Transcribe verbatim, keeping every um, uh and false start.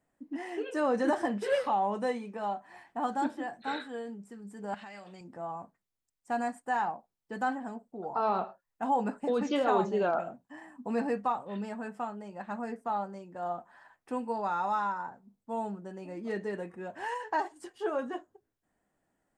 就我觉得很潮的一个。然后当时当时你记不记得还有那个江南 Style，就当时很火。啊，然后我们也我记得，我会跳记得，那个，我们也会放，我们也会放那个，还会放那个中国娃娃 Boom 的那个乐队的歌。哎，就是我就